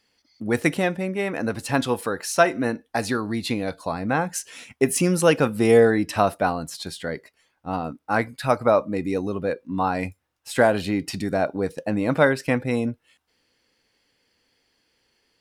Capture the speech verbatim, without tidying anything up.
with a campaign game and the potential for excitement as you're reaching a climax, it seems like a very tough balance to strike. Um, I can talk about maybe a little bit my strategy to do that with End the Empire's campaign.